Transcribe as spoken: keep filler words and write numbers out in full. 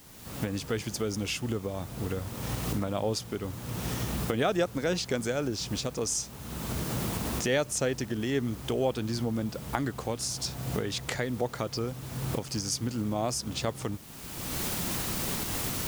wenn ich beispielsweise in der Schule war oder in meiner Ausbildung. Und ja, die hatten recht, ganz ehrlich. Mich hat das derzeitige Leben dort in diesem Moment angekotzt, weil ich keinen Bock hatte auf dieses Mittelmaß. Und ich habe von